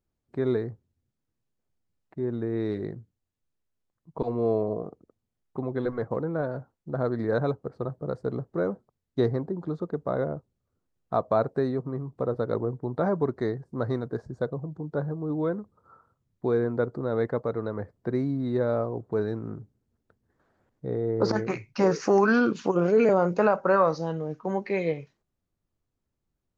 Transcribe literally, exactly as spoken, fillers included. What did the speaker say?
que le, que le, como, como que le mejoren la- las habilidades a las personas para hacer las pruebas. Y hay gente incluso que paga aparte ellos mismos para sacar buen puntaje, porque imagínate, si sacas un puntaje muy bueno, pueden darte una beca para una maestría o pueden... O sea, eh, que, que es full, full relevante la prueba, o sea, no es como que,